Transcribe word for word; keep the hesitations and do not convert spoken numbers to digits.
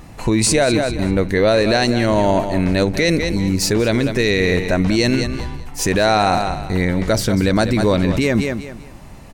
judicial en lo que va del año en Neuquén y seguramente también será eh, un caso emblemático en el tiempo.